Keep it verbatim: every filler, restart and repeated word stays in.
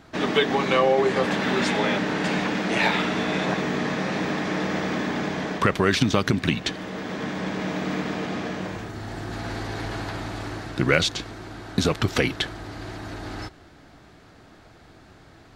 The big one now, all we have to do is land. Yeah. Preparations are complete. The rest is up to fate.